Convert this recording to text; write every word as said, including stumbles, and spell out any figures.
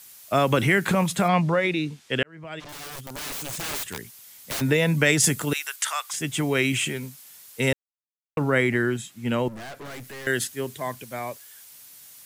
Uh, but here comes Tom Brady, and everybody knows the rest is history. And then basically the Tuck situation and the Raiders, you know, that right there is still talked about.